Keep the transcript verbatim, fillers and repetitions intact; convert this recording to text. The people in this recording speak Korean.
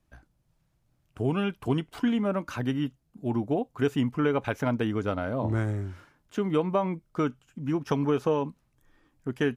돈을 돈이 풀리면은 가격이 오르고 그래서 인플레가 발생한다 이거잖아요. 네. 지금 연방 그 미국 정부에서 이렇게